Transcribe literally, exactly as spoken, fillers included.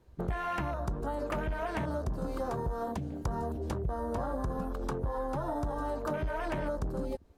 El color es lo tuyo, oh, oh, oh, oh, oh, oh, el color es lo tuyo.